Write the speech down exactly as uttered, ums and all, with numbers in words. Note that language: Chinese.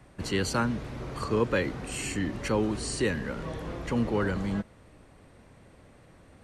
杰三，河北曲周县人，中国人民